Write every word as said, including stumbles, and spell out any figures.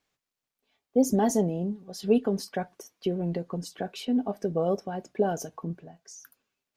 This mezzanine was reconstructed during the construction of the Worldwide Plaza complex.